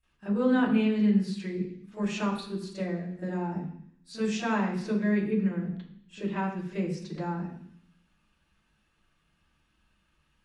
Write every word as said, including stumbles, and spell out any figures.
I will not name it in the street, for shops would stare, that I, so shy, so very ignorant, should have the face to die.